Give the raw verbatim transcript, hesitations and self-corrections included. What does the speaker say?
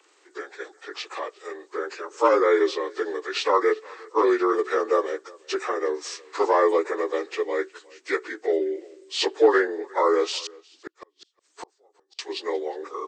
Bandcamp takes a cut. And Bandcamp Friday is a thing that they started early during the pandemic to kind of provide like an event to like get people supporting artists because performance was no longer